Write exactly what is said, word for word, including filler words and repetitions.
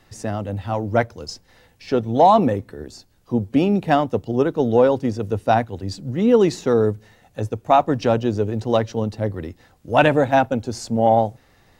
sound and how reckless. Should lawmakers who bean count the political loyalties of the faculties really serve as the proper judges of intellectual integrity? Whatever happened to Small?